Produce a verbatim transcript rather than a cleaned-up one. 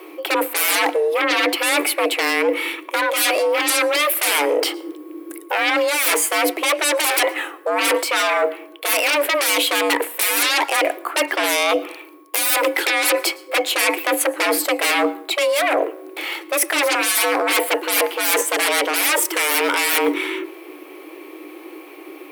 can fill out your tax return and get your refund. Oh yes, there's people that want to get your information, file it quickly, and collect the check that's supposed to go to you. This goes along with the podcast that I did last time on